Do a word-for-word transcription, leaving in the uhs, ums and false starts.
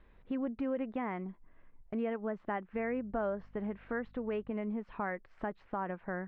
He would do it again, and yet it was that very boast that had first awakened in his heart such thought of her.